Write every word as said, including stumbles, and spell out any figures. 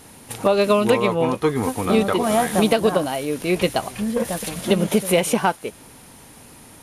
我が子の時も見たことない言うて言ってたわ。でも徹夜しはって。